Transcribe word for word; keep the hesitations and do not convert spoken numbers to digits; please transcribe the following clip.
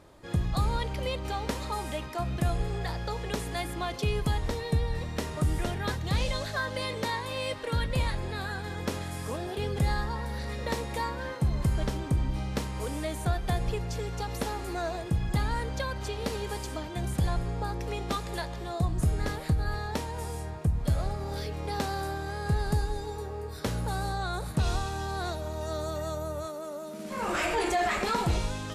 អូនគ្មានកំហុសដែលក៏ប្រងដាក់ទោសមនុស្សស្នេហ៍ស្មើជីវិតអូនរស់រាល់ថ្ងៃដងហើមានថ្ងៃព្រោះអ្នកណាគង់រៀមរាដឹងការពិតអូននៅសល់តែភាពឈឺចាប់សោកមើលដានចប់ជីវិតច្បាស់នឹងស្លាប់បើគ្មានបងថ្នាក់ធ្នមស្នេហាដូចដើម